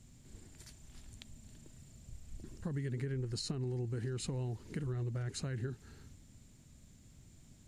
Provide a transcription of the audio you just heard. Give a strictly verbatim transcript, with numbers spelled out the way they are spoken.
Probably going to get into the sun a little bit here, so I'll get around the back side here.